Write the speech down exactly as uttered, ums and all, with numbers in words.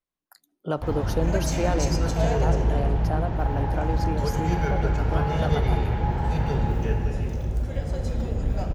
La producció industrial és, en general, realitzada per la hidròlisi acídica d'un carbonat de metall.